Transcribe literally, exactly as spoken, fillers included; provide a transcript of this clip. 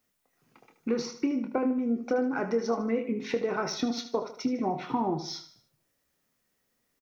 Le speed badminton a désormais une fédération sportive en France.